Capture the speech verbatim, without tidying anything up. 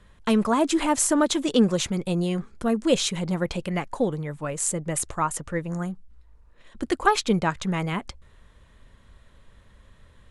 "I am glad you have so much of the Englishman in you, though I wish you had never taken that cold in your voice," said Miss Pross approvingly. "But the question, Doctor Manette?"